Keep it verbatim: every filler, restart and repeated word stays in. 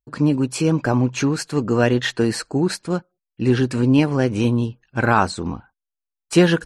книгу тем, кому чувство говорит, что искусство лежит вне владений разума. Те же,